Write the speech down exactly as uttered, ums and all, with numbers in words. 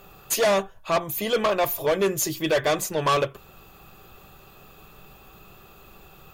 Tja, haben viele meiner Freundinnen sich wieder ganz normale